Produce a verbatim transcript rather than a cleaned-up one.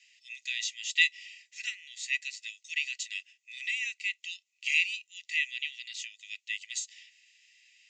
迎えしまして、普段の生活で起こりがちな胸焼けと下痢をテーマにお話を伺っていきます。